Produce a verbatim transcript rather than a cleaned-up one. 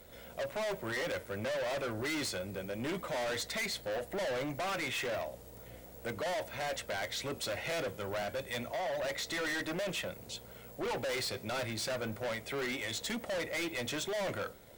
appropriate if for no other reason than the new car's tasteful flowing body shell. The Golf hatchback slips ahead of the Rabbit in all exterior dimensions. Wheelbase at ninety-seven point three is two point eight inches longer.